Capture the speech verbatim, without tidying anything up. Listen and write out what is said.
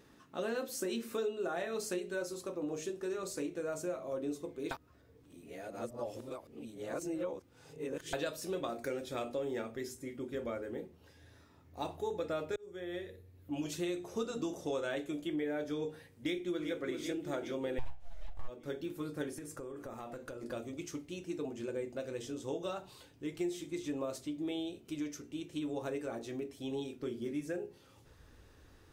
अगर आप सही फिल्म लाए और सही तरह से उसका प्रमोशन करें और सही तरह से ऑडियंस को पेश, आज आपसे मैं बात करना चाहता हूँ यहाँ पे स्त्री टू के बारे में। आपको बताते हुए मुझे खुद दुख हो रहा है क्योंकि मेरा जो डे ट्वेल्व का प्रेडिक्शन था, जो मैंने thirty four thirty six crore कहा था कल का, क्योंकि छुट्टी थी तो मुझे लगा इतना कलेक्शंस होगा, लेकिन श्री कृष्ण जन्माष्टमी की जो छुट्टी थी वो हर एक राज्य में थी नहीं। एक तो ये रीजन,